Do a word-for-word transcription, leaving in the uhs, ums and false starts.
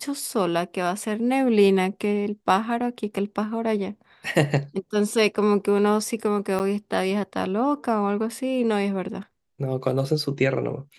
Yo sola, que va a ser neblina, que el pájaro aquí, que el pájaro allá. Entonces, como que uno sí, como que hoy esta vieja está loca o algo así, y no y es verdad. No, conocen su tierra nomás.